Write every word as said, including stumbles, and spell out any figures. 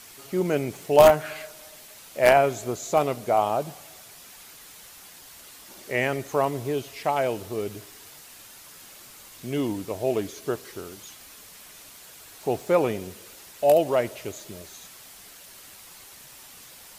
human flesh as the Son of God, and from his childhood knew the Holy Scriptures, fulfilling all righteousness.